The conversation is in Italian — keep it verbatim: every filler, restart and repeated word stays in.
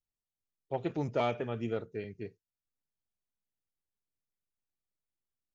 Poche puntate, ma divertenti.